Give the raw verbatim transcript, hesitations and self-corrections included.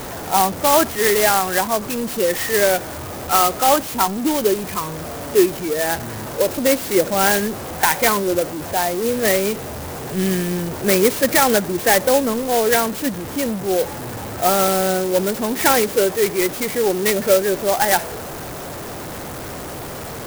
呃高质量，然后并且是呃高强度的一场对决。我特别喜欢打这样子的比赛，因为嗯每一次这样的比赛都能够让自己进步。呃我们从上一次的对决，其实我们那个时候就说，哎呀